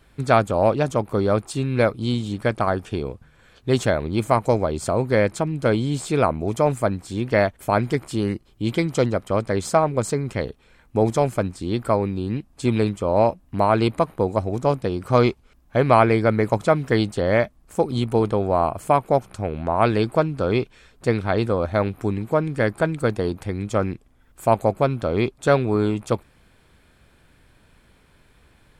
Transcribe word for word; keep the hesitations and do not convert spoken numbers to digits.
炸咗一座具有戰略意義嘅大橋。呢場以法國為首嘅針對伊斯蘭武裝分子嘅反擊戰已經進入咗第三個星期。武裝分子舊年佔領咗馬里北部嘅好多地區。喺馬里嘅美國針記者福爾報道話，法國同馬里軍隊正喺度向叛軍嘅根據地挺進。法國軍隊將會逐